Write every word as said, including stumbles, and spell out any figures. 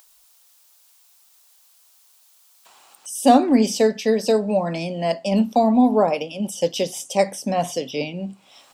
Some researchers are warning that informal writing, such as text messaging,